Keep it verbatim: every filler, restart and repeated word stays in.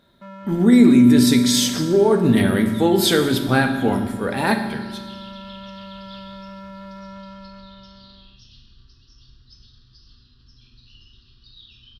Really, this extraordinary full-service platform for actors.